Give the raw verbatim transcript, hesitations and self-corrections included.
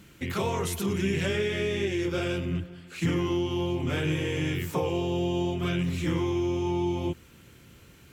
Course to the haven, human foeman, human.